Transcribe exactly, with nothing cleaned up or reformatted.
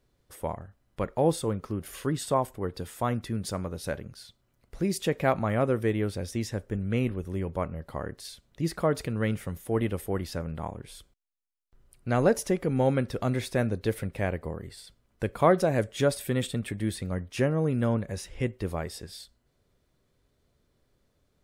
far, but also include free software to fine-tune some of the settings. Please check out my other videos as these have been made with Leo Butner cards. These cards can range from forty dollars to forty-seven dollars. Now let's take a moment to understand the different categories. The cards I have just finished introducing are generally known as H I D devices.